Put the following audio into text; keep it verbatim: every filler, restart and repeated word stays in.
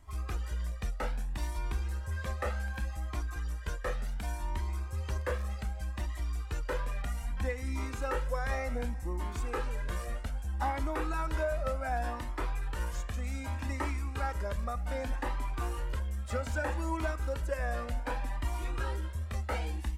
Days of wine and roses are no longer around. Strictly ragamuffin, just a rule of the town.